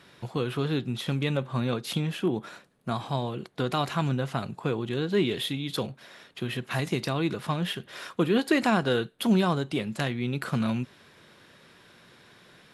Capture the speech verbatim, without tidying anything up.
或者说是你身边的朋友倾诉，然后得到他们的反馈，我觉得这也是一种就是排解焦虑的方式。我觉得最大的重要的点在于你可能